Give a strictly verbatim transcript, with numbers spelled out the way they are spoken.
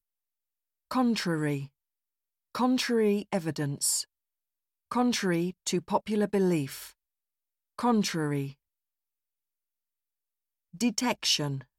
Contrary. Contrary evidence. Contrary to popular belief. Contrary. Detection.